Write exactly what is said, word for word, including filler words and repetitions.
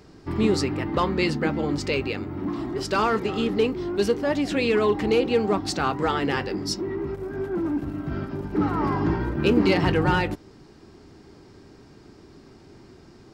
Music at Bombay's Brabourne Stadium. The star of the evening was a thirty-three-year-old Canadian rock star, Bryan Adams. India had arrived